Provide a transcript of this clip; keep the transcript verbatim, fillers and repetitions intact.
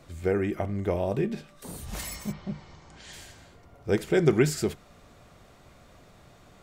very unguarded. They explain the risks of